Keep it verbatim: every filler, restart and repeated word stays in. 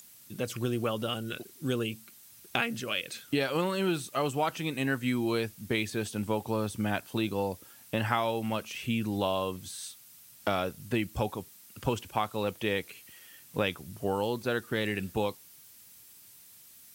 that's really well done. Really, I enjoy it. Yeah, well, it was. I was watching an interview with bassist and vocalist Matt Flegel, and how much he loves uh, the po- post-apocalyptic like worlds that are created in book.